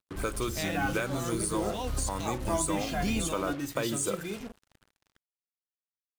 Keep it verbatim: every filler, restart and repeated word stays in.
Le plateau dit Lannemezan en épousant sur la Païsotte.